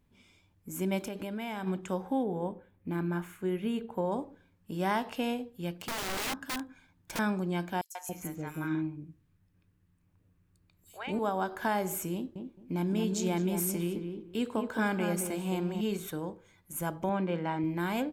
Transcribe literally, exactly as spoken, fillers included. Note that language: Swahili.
zimetegemea mto huo na mafuriko yake ya kila mwaka tangu nyakati za zamani. Wengi wa wakazi na miji ya Misri iko kando ya sehemu hizo za bonde la Nile